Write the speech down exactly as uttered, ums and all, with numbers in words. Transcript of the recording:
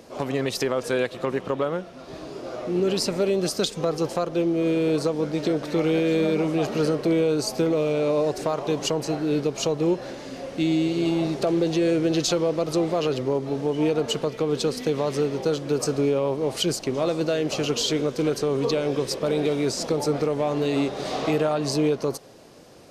Powinien mieć w tej walce jakiekolwiek problemy? No, Severin jest też bardzo twardym y, zawodnikiem, który również prezentuje styl y, otwarty, przący do przodu i, i tam będzie, będzie trzeba bardzo uważać, bo, bo, bo jeden przypadkowy cios w tej wadze też decyduje o, o wszystkim, ale wydaje mi się, że Krzysiek na tyle, co widziałem go w sparingach, jest skoncentrowany i, i realizuje to,